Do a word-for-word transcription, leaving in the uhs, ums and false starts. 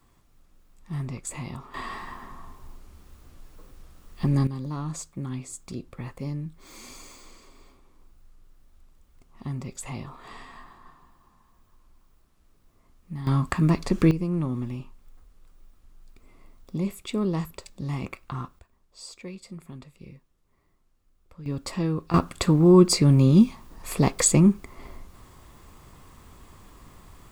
And exhale. And then a last nice deep breath in. And exhale. Now come back to breathing normally. Lift your left leg up straight in front of you. Pull your toe up towards your knee, flexing.